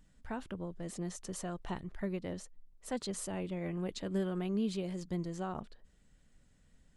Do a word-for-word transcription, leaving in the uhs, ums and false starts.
profitable business to sell patent purgatives, such as cider in which a little magnesia has been dissolved.